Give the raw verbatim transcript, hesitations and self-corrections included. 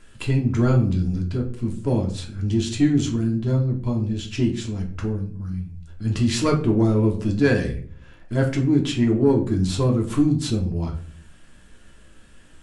became drowned in the depth of thoughts, and his tears ran down upon his cheeks like torrent rain. And he slept a while of the day, after which he awoke and sought of food somewhat.